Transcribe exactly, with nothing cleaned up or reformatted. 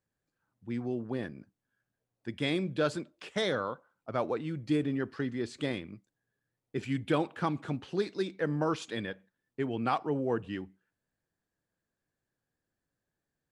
we will win. The game doesn't care about what you did in your previous game. If you don't come completely immersed in it, it will not reward you.